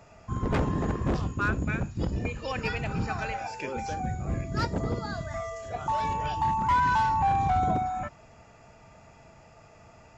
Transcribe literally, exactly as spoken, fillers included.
Oh, pak, pak. Di kon di mana bisa kali? Excuse me.